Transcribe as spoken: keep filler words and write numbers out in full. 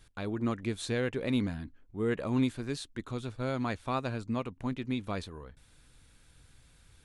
I would not give Sarah to any man, were it only for this, because of her my father has not appointed me viceroy.